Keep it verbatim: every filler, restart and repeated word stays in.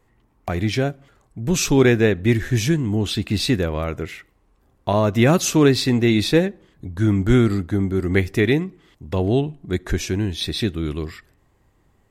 Ayrıca bu surede bir hüzün musikisi de vardır. Adiyat suresinde ise gümbür gümbür mehterin, davul ve kösünün sesi duyulur.